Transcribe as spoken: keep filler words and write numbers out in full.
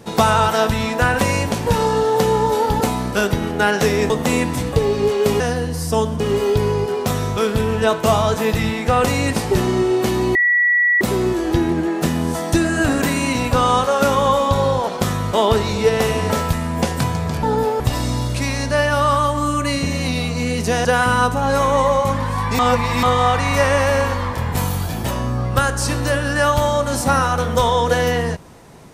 바람이 날리며 흩날리는 잎의 손 울려 퍼질 이 거리 들이 걸어요 오예 그대여 우리 이제 잡아요 여기 거리에 마침 들려오는 사람 노래